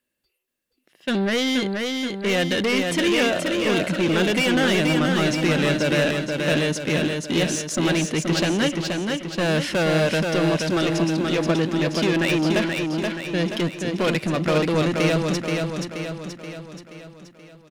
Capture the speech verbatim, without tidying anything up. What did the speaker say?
För mig, för mig är det, det är tre, det är tre olika skillnader. Det ena är när man har en spelledare eller spelgäst som man inte riktigt känner. För att då måste man liksom jobba lite med att tuna in det. Vilket både kan vara bra och dåligt.